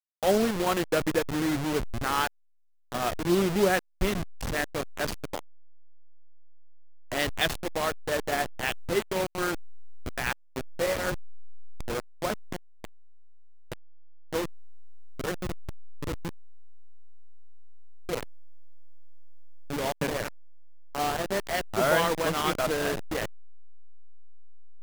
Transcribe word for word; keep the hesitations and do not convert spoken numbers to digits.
only one in W W E who is not, uh, who, who has pinned Santos Escobar. And Escobar said that at TakeOver, the match was there. There were questions. Uh, and then Escobar went on to, yeah,